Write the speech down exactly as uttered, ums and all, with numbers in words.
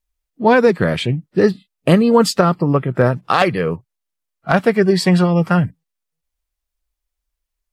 Why are they crashing? Does anyone stop to look at that? I do. I think of these things all the time.